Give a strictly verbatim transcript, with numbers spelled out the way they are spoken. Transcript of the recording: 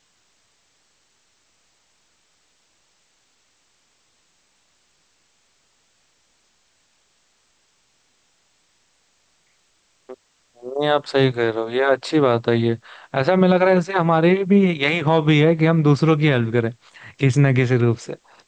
नहीं, आप सही कह रहे हो, ये अच्छी बात है ये। ऐसा हमें लग रहा है जैसे हमारी भी यही हॉबी है कि हम दूसरों की हेल्प करें किसी ना किसी रूप से।